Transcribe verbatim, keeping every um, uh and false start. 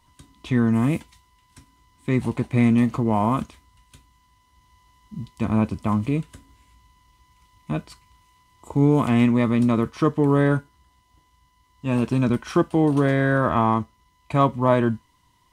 Tyrannite, Faithful Companion, Koala. That's a donkey. That's cool. And we have another triple rare. Yeah, that's another triple rare uh, Kelp Rider